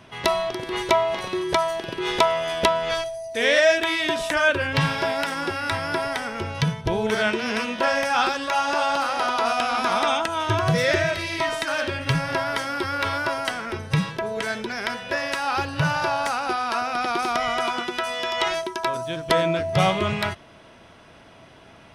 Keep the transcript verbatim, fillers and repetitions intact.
तेरी शरण पूरन दयाला, तेरी शरण पूरन दयाला। तुझ बिन कवन